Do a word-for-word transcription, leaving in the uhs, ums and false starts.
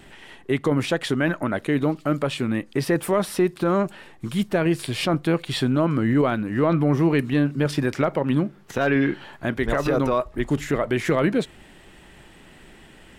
Et comme chaque semaine, on accueille donc un passionné. Et cette fois, c'est un guitariste-chanteur qui se nomme Johan. Johan, bonjour et bien, merci d'être là parmi nous. Salut. Impeccable. Merci à donc, toi. Écoute, je suis, ben, je suis ravi parce que